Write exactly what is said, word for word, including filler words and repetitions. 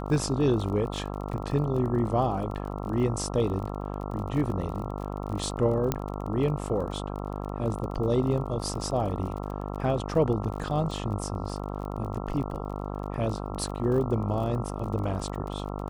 This it is which, continually revived, reinstated, rejuvenated, restored, reinforced, as the palladium of society, has troubled the consciences of the people, has obscured the minds of the masters,